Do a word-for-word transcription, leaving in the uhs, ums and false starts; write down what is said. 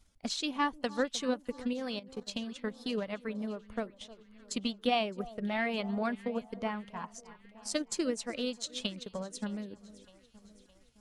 as she hath the virtue of the chameleon to change her hue at every new approach, to be gay with the merry and mournful with the downcast, so too is her age changeable as her mood.